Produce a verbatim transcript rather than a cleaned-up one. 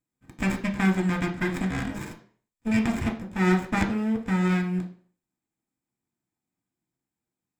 just because another person is. So we just hit the pause button and